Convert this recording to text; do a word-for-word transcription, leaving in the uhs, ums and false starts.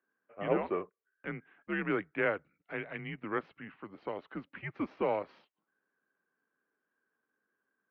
I hope know? so. And they're going to be like, Dad, I, I need the recipe for the sauce. Because pizza sauce